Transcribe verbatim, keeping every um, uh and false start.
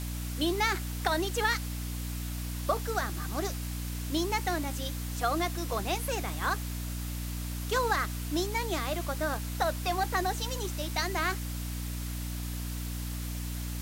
みんなこんにちは。僕は守。みんなと同じ小学ごねん生だよ。今日はみんなに会えることをとっても楽しみにしていたんだ。